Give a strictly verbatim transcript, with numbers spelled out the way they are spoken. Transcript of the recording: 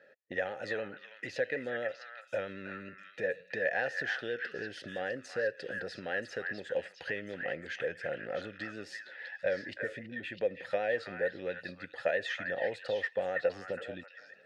Ja, also ich sage immer, ähm, der der erste Schritt ist Mindset und das Mindset muss auf Premium eingestellt sein. Also dieses, ähm, ich definiere mich über den Preis und werde über den die Preisschiene austauschbar, das ist natürlich